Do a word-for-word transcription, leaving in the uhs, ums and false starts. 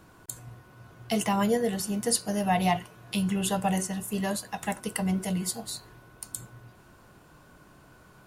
El tamaño de los dientes puede variar, e incluso aparecer filos a prácticamente lisos.